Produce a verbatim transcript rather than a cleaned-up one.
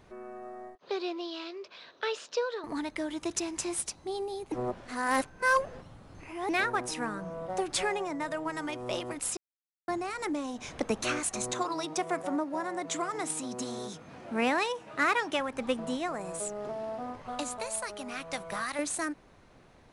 But in the end, I still don't want to go to the dentist. Me neither. Uh, no. Now what's wrong? They're turning another one of my favorite series into an anime, but the cast is totally different from the one on the drama C D. Really? I don't get what the big deal is. Is this like an act of God or something?